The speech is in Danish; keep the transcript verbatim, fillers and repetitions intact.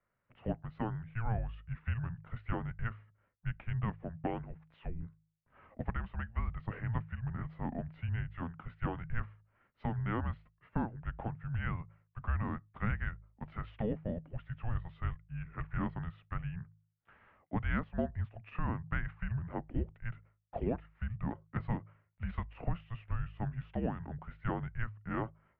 Truppensangen Heroes i filmen Christiane F. Wir Kinder vom Bahnhof Zoo. Og for dem som ikke ved det, så handler filmen altså om teenageren Christiane F., som nærmest før hun blev konfirmeret, begynder at drikke og tage stoffer og prostituere sig selv i halvfjerdsernes Berlin. Og det er som om instruktøren bag filmen har brugt et gråt filter, altså lige så trøstesløs som historien om Christiane F. er,